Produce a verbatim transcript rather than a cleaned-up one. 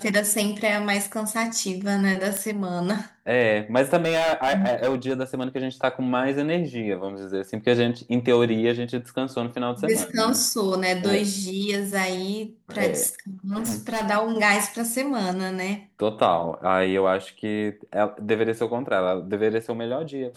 Feira sempre é a mais cansativa, né, da semana. É, mas também é, é- é o dia da semana que a gente tá com mais energia, vamos dizer assim, porque a gente, em teoria, a gente descansou no final de semana, né? Descansou, né? É, Dois dias aí para é. descanso, para dar um gás para a semana, né? Total. Aí eu acho que ela- deveria ser o contrário, ela deveria ser o melhor dia